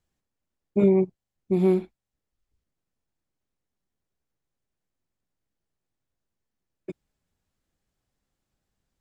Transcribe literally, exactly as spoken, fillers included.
Mm, mhm,